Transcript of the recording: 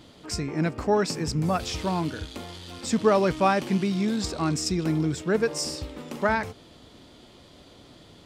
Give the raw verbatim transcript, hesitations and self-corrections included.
and of course is much stronger. Super Alloy five can be used on sealing loose rivets, crack,